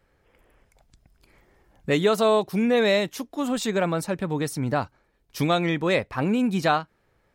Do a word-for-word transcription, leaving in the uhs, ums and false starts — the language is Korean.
네, 이어서 국내외 축구 소식을 한번 살펴보겠습니다. 중앙일보의 박린 기자.